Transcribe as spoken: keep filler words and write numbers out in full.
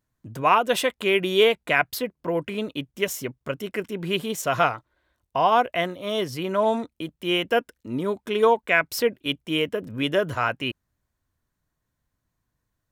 द्वादश केडिए capsid protein इत्यस्य प्रतिकृतिभिः सह आर् एन् ए जीनोम् इत्येतत् न्यूक्लियोक्याप्सिड् इत्येतत् विदधाति